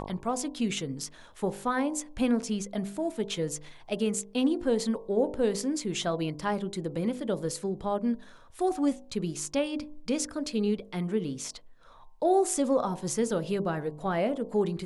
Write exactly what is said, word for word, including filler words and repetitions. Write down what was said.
and prosecutions for fines, penalties and forfeitures against any person or persons who shall be entitled to the benefit of this full pardon, forthwith to be stayed, discontinued and released. All civil officers are hereby required, according to